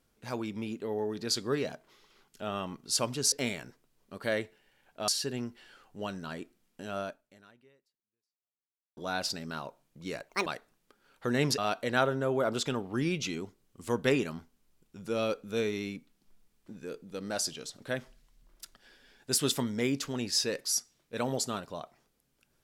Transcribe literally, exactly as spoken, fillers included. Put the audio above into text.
how we meet or where we disagree at. Um, so I'm just Ann, okay? Uh, sitting one night, uh, and I get last name out yet. Right. Her name's, uh, and out of nowhere, I'm just going to read you verbatim the, the, the, the messages, okay? This was from May twenty-sixth at almost nine o'clock.